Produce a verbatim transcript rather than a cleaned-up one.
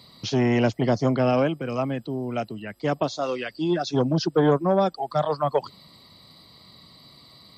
Sí, la explicación que ha dado él, pero dame tú la tuya. ¿Qué ha pasado hoy aquí? ¿Ha sido muy superior Novak o Carlos no ha cogido?